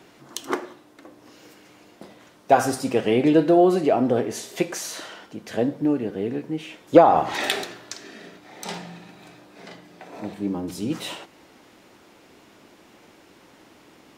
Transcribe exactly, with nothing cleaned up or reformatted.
Das ist die geregelte Dose, die andere ist fix. Die trennt nur, die regelt nicht. Ja, und wie man sieht,